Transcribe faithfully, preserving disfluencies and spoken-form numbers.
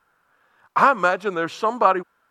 I imagine there's somebody